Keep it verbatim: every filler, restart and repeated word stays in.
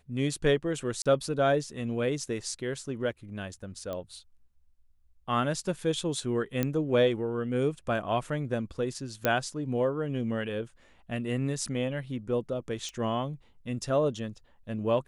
Newspapers were subsidized in ways they scarcely recognized themselves. Honest officials who were in the way were removed by offering them places vastly more remunerative, and in this manner he built up a strong, intelligent, and well